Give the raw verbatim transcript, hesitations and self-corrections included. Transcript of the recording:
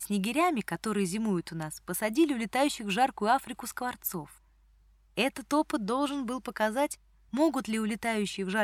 Снегирями, которые зимуют у нас, посадили улетающих в жаркую Африку скворцов. Этот опыт должен был показать, могут ли улетающие в жаркую